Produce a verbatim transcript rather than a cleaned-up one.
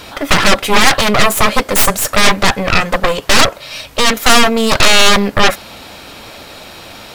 If it helped you out, and also hit the subscribe button on the way out, and follow me on or